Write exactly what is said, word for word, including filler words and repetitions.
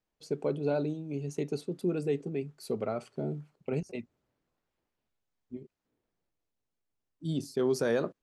você pode usar ela em receitas futuras daí também, o que sobrar fica fica pra receita. Isso, você usa ela